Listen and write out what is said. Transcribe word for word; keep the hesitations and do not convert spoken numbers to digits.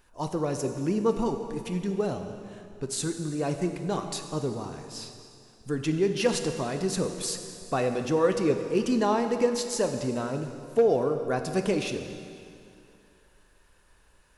Authorize a gleam of hope if you do well, but certainly I think not otherwise. Virginia justified his hopes by a majority of eighty-nine against seventy-nine for ratification.